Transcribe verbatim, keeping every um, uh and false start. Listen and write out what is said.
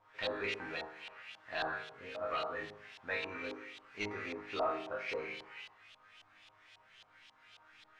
television uh, about the making the interview fly, that's all.